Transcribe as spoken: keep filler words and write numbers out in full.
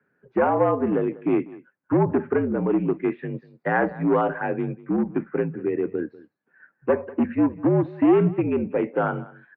Java will allocate two different memory locations as you are having two different variables. But if you do same thing in Python,